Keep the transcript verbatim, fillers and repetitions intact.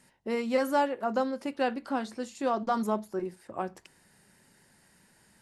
E, yazar adamla tekrar bir karşılaşıyor. Adam zapzayıf artık.